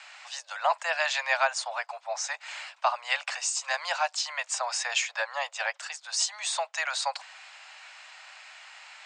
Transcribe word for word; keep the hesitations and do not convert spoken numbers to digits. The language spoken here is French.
services de l'intérêt général sont récompensés. Parmi elles, Christina Mirati, médecin au C H U d'Amiens et directrice de Simu Santé, le centre